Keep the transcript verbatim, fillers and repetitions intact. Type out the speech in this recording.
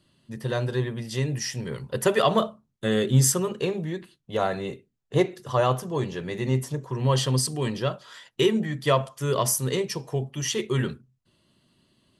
nitelendirebileceğini düşünmüyorum. E tabii ama e, insanın en büyük yani hep hayatı boyunca medeniyetini kurma aşaması boyunca en büyük yaptığı aslında en çok korktuğu şey ölüm.